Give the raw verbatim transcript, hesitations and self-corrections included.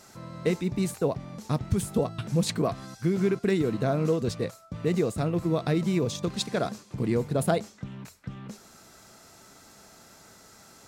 エーピーピー ストア、App ストア、もしくは Google プレイよりダウンロードして、レディオさんろくごアイディー を取得してからご利用ください。